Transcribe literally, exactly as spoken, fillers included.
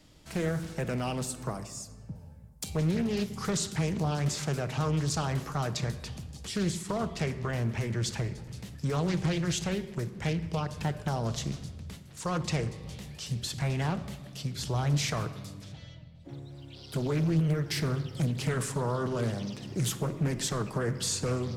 care at an honest price. When you need crisp paint lines for that home design project, choose Frog Tape brand painter's tape. The only painter's tape with paint block technology. Frog Tape keeps paint out, keeps lines sharp. The way we nurture and care for our land is what makes our grapes so